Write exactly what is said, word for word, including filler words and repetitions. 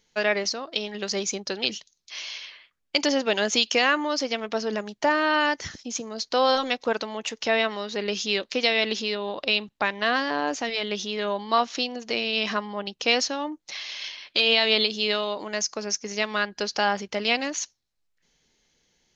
lograr eso en los seiscientos mil. Entonces, bueno, así quedamos, ella me pasó la mitad, hicimos todo, me acuerdo mucho que habíamos elegido, que ella había elegido empanadas, había elegido muffins de jamón y queso, eh, había elegido unas cosas que se llaman tostadas italianas.